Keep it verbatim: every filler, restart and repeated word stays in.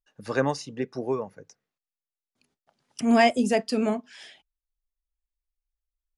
vraiment ciblé pour eux, en fait. Ouais, exactement.